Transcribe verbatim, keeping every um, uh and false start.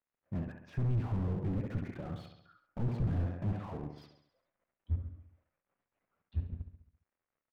and three hollow electric guitars also have F holes.